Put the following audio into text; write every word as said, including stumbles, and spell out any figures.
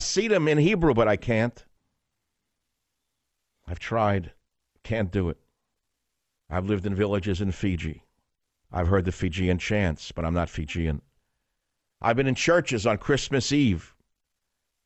Hasidim in Hebrew, but I can't. I've tried. Can't do it. I've lived in villages in Fiji. I've heard the Fijian chants, but I'm not Fijian. I've been in churches on Christmas Eve.